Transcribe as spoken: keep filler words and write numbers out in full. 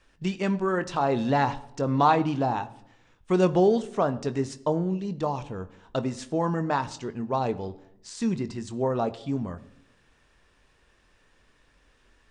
The Emperor Tai laughed a mighty laugh, for the bold front of this only daughter of his former master and rival suited his warlike humor.